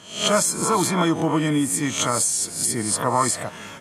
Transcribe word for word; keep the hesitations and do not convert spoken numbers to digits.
Čas zauzimaju pobunjenici, čas sirijska vojska.